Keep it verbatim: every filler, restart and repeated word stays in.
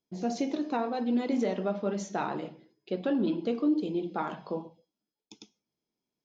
Si trattava di una riserva forestale, che attualmente contiene il parco.